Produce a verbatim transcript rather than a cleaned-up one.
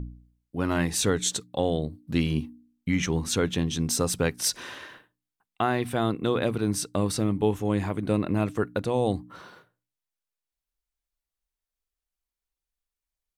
when I searched all the usual search engine suspects, I found no evidence of Simon Beaufoy having done an advert at all.